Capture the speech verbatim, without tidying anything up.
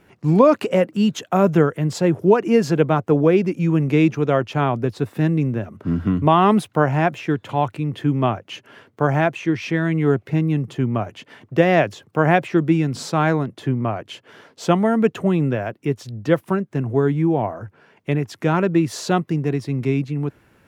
Look at each other and say, what is it about the way that you engage with our child that's offending them? Mm-hmm. Moms, perhaps you're talking too much. Perhaps you're sharing your opinion too much. Dads, perhaps you're being silent too much. Somewhere in between that, it's different than where you are, and it's got to be something that is engaging with